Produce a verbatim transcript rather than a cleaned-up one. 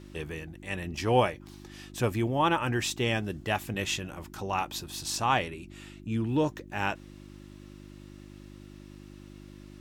live in and enjoy. So if you want to understand the definition of collapse of society, you look at